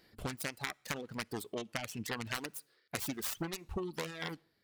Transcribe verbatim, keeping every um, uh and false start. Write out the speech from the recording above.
points on top, kind of looking like those old-fashioned German helmets. I see the swimming pool there.